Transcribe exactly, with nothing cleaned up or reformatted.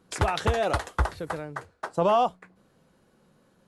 صباح خير. شكرا. صباح.